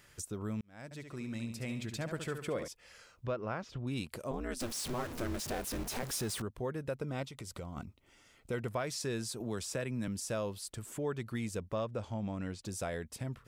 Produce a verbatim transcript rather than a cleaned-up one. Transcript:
The room magically maintains your temperature of choice. But last week, owners of smart thermostats in Texas reported that the magic is gone. Their devices were setting themselves to four degrees above the homeowner's desired temperature.